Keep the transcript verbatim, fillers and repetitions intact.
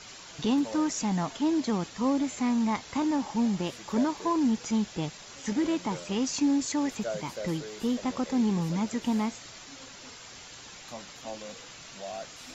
幻冬者の見城徹さんが他の本でこの本について優れた青春小説だと言っていたことにもうなずけます。